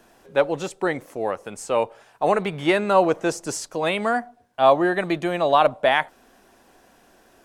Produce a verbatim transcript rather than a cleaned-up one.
that we'll just bring forth. And so I want to begin, though, with this disclaimer. Uh, we're going to be doing a lot of back